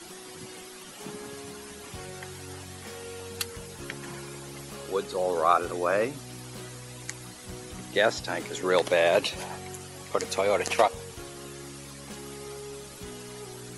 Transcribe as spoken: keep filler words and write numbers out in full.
Wood's all rotted away. The gas tank is real bad for the Toyota truck.